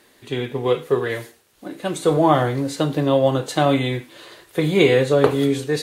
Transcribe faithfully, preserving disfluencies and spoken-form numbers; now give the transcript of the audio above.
Do the work for real. When it comes to wiring, there's something I want to tell you. For years I've used this